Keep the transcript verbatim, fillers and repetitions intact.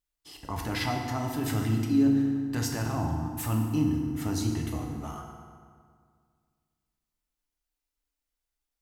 Auf der Schalltafel verriet ihr, dass der Raum von innen versiegelt worden war.